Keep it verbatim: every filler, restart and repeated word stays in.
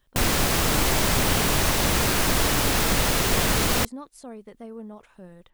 But he is not sorry that they were not heard.